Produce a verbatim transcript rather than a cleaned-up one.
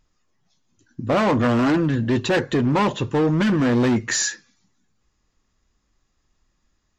Valgrind detected multiple memory leaks.